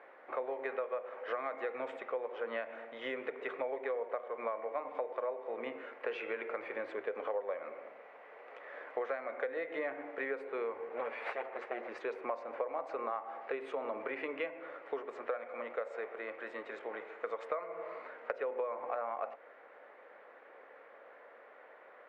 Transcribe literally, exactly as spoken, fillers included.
онкологиядағы жаңа диагностикалық және емдік технологиялар тақырыбына арналған халықаралық ғылыми тәжірибелік конференция өтетінін хабарлаймын. Уважаемые коллеги, приветствую вновь всех представителей средств массовой информации на традиционном брифинге Службы центральной коммуникации при Президенте Республики Казахстан. Хотел бы